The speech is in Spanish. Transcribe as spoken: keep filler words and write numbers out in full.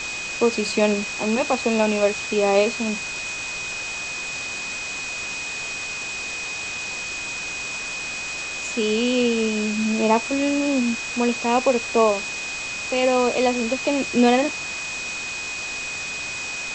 posición. A mí me pasó en la universidad eso. Sí, era full molestada por todo. Pero el asunto es que no era